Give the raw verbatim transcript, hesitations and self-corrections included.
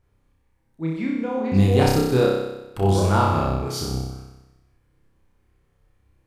Невястата познава гласа му.